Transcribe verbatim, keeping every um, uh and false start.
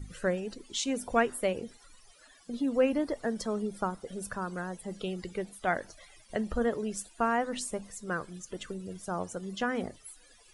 afraid. She is quite safe." And he waited until he thought that his comrades had gained a good start, and put at least five or six mountains between themselves and the giants.